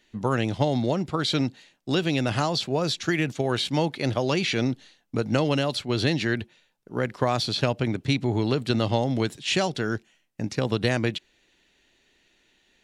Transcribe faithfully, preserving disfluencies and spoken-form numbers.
burning home. One person living in the house was treated for smoke inhalation, but no one else was injured. The Red Cross is helping the people who lived in the home with shelter until the damage